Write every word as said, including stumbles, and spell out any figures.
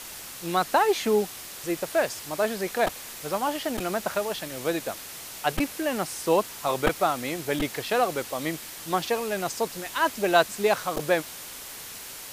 מתישהו זה יתפס, מתישהו זה יקרה. וזה משהו שאני מלמד את החבר'ה שאני עובד איתם. עדיף לנסות הרבה פעמים ולהיכשל הרבה פעמים, מאשר לנסות מעט ולהצליח הרבה.